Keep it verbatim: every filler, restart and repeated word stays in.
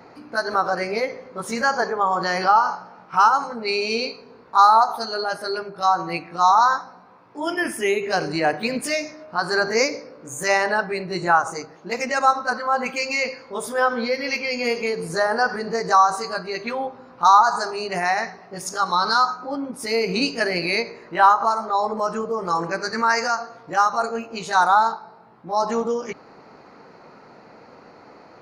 तर्जमा करेंगे तो सीधा तर्जमा हो जाएगा, हमने आप सल्लल्लाहु अलैहि वसल्लम का निकाह उनसे कर दिया। किन से? हजरत ज़ैनब बिन्त जहश। लेकिन जब हम तर्जुमा लिखेंगे उसमें हम ये नहीं लिखेंगे कि ज़ैनब बिन्त जहश से कर दिया। क्यों? हाँ ज़मीर है, इसका माना उनसे ही करेंगे। यहाँ पर नाउन मौजूद हो, नाउन का तर्जुमा आएगा। यहाँ पर कोई इशारा मौजूद हो,